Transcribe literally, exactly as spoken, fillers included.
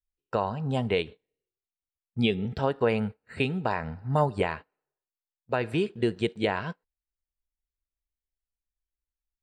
Có nhan đề: Những thói quen khiến bạn mau già. Bài viết được dịch giả